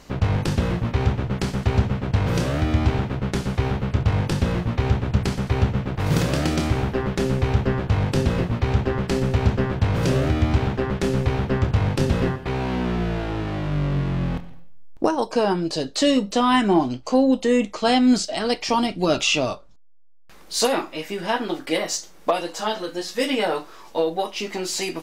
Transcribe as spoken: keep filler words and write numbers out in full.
Welcome to Tube Time on Cool Dude Clem's Electronic Workshop. So, if you hadn't have guessed by the title of this video, or what you can see before